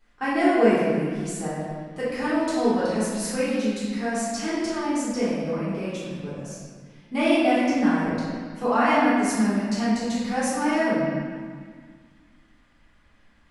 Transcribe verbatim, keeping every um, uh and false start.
"I know, Waverley," he said, "that Colonel Talbot has persuaded you to curse ten times a day in your engagement with us. Nay, never deny it, for I am at this moment tempted to curse my own."